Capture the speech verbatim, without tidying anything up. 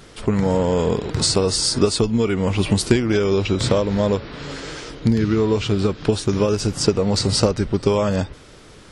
Ispunimo sa, da se odmorimo što smo stigli, evo došli u salu malo, nije bilo loše za posle dvadeset sedam osam sati putovanja.